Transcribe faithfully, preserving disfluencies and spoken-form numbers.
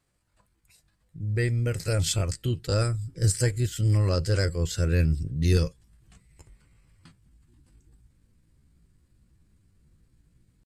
Behin bertan sartuta, ez dakizu nola aterako zaren, dio.